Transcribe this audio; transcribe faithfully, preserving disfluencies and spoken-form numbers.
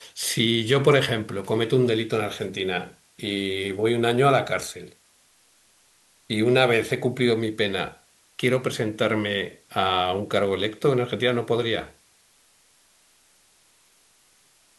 Si yo, por ejemplo, cometo un delito en Argentina y voy un año a la cárcel y una vez he cumplido mi pena, quiero presentarme a un cargo electo en Argentina, no podría.